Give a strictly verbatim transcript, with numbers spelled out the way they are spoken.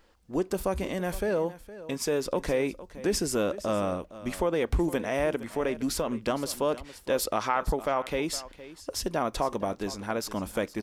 with the fucking N F L and says, okay, this is a, uh, before they approve an ad or before they do something dumb as fuck, that's a high profile case, let's sit down and talk about this and how that's going to affect this